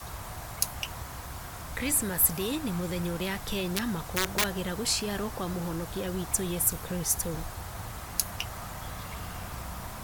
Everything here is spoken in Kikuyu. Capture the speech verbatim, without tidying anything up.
Christmas Day ni muthenya uria Kenya makungwagira guciarwo kwa muhonokia witu Yesu Kristo.